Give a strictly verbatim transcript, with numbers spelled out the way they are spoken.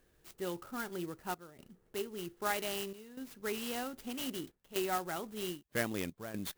still currently recovering. Bailey, Friday News Radio ten eighty K R L D. Family and friends